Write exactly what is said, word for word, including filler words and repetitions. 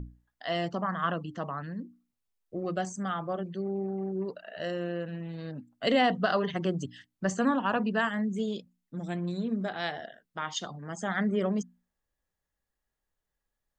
آه طبعا عربي طبعا. وبسمع برضو آم، راب بقى والحاجات دي. بس انا العربي بقى عندي مغنيين بقى بعشقهم، مثلا عندي رامي.